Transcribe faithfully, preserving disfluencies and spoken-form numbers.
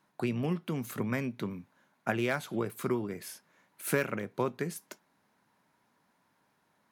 qui multum frumentum aliasque fruges ferre potest?